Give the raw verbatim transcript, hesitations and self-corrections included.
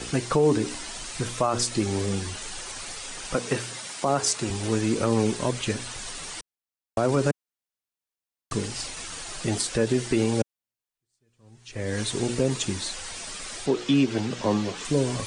They called it the fasting room. But if fasting were the only object, why were they instead of being sit on chairs or benches, or even on the floor?